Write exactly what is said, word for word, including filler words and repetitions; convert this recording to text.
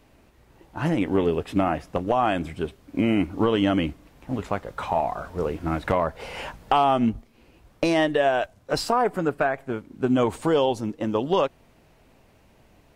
I think it really looks nice. The lines are just mm, really yummy. It looks like a car, really nice car. Um, and uh, aside from the fact that the no frills and, and the look,